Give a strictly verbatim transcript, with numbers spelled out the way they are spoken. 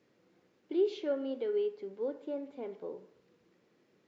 please show me the way to Bo Tien Temple